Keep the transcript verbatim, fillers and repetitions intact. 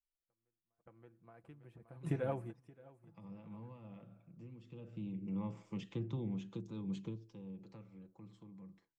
ما اكيد مش هكمل كتير قوي. اه لا، ما هو دي المشكلة فيه، إن هو في مشكلته ومشكلة ومشكلة بيتر كول سول برضه.